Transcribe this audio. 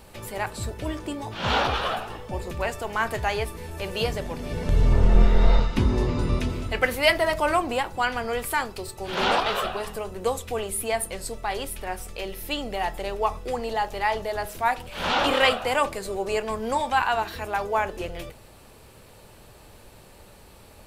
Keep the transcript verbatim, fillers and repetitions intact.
será su último. Por supuesto, más detalles en Días Deportivos. El presidente de Colombia, Juan Manuel Santos, condenó el secuestro de dos policías en su país tras el fin de la tregua unilateral de las FARC y reiteró que su gobierno no va a bajar la guardia en el